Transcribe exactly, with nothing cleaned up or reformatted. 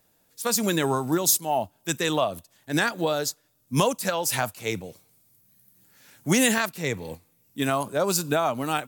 especially when they were real small, that they loved. And that was, motels have cable. We didn't have cable. You know, that was, no, we're not,